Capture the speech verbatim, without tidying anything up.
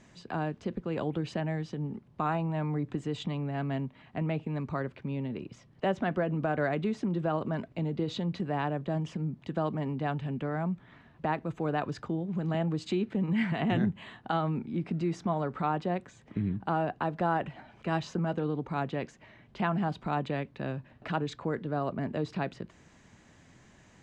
uh, typically older centers, and buying them, repositioning them, and, and making them part of communities. That's my bread and butter. I do some development in addition to that. I've done some development in downtown Durham, back before that was cool, when land was cheap and, and yeah. um, you could do smaller projects. Mm-hmm. uh, I've got, gosh, some other little projects, townhouse project, uh, cottage court development, those types of things.